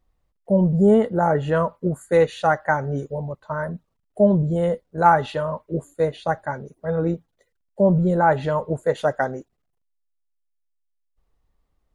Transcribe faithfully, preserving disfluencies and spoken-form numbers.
Combien l'argent vous fait chaque année? One more time. Combien l'argent vous fait chaque année? Finally, combien l'argent vous fait chaque année?